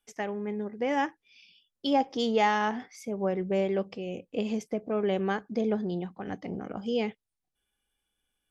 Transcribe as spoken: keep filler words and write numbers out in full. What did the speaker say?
estar un menor de edad. Y aquí ya se vuelve lo que es este problema de los niños con la tecnología.